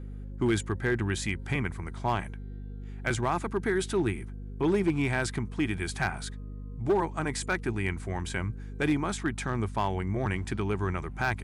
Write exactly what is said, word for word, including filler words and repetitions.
who is prepared to receive payment from the client. As Rafa prepares to leave, believing he has completed his task, Boro unexpectedly informs him that he must return the following morning to deliver another package.